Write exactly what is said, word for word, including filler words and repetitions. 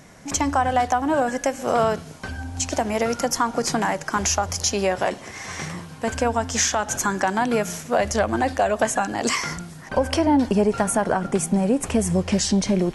Չեն կարել այդ ամենը, որովհետև չգիտեմ, երևի թե ցանկությունը այդքան շատ չի եղել։ Պետք է ուղղակի շատ ցանկանալ եւ այդ ժամանակ կարող ես անել։ Ովքեր են երիտասարդ արտիստներից քեզ ոգեշնչել ու